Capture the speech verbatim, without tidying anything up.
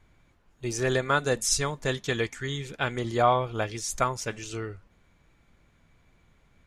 Les éléments d'addition tels que le cuivre améliorent la résistance à l'usure.